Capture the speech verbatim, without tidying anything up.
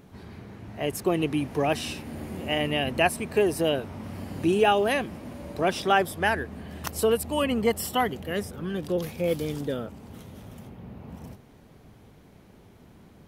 it's going to be brush. And uh, that's because uh, B L M, Brush Lives Matter. So let's go ahead and get started, guys. I'm going to go ahead and... Uh,